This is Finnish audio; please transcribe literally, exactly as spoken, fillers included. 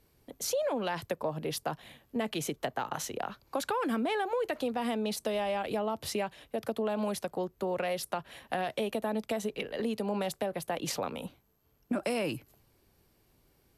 sinun lähtökohdista näkisit tätä asiaa? Koska onhan meillä muitakin vähemmistöjä ja, ja lapsia, jotka tulee muista kulttuureista, eikä tämä nyt käsi, liity mun mielestä pelkästään islamiin. No ei.